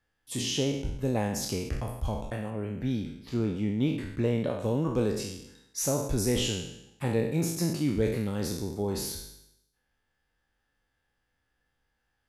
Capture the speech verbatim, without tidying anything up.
to shape the landscape of pop and R and B through a unique blend of vulnerability, self-possession, and an instantly recognizable voice.